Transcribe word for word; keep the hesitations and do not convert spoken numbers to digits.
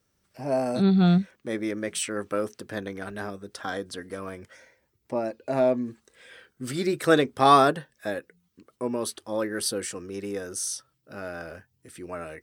Uh, mm-hmm. Maybe a mixture of both, depending on how the tides are going. But um, V D Clinic Pod at almost all your social medias. Uh, if you want to